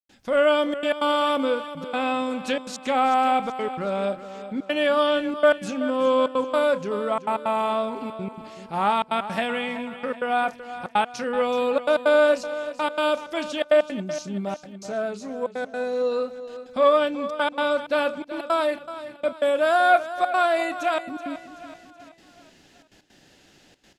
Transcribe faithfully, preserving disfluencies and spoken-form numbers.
From Yarmouth down to Scarborough, many hundreds more were drowned. Our herring craft, our trawlers, our fishing smacks as well. Who went out that night, a bit of fight and